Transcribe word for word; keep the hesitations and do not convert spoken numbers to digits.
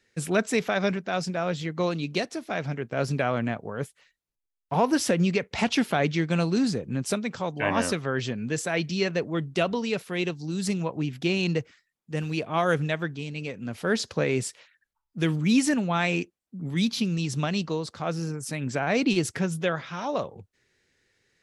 is let's say five hundred thousand dollars is your goal and you get to five hundred thousand dollars net worth, all of a sudden you get petrified you're going to lose it. And it's something called loss aversion, this idea that we're doubly afraid of losing what we've gained than we are of never gaining it in the first place. The reason why reaching these money goals causes us anxiety is because they're hollow.